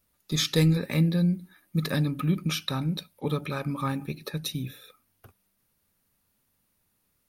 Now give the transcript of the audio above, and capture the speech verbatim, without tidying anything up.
Die Stängel enden mit einem Blütenstand oder bleiben rein vegetativ.